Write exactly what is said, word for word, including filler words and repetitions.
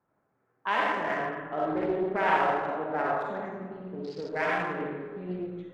I found a little crowd of about twenty people surrounding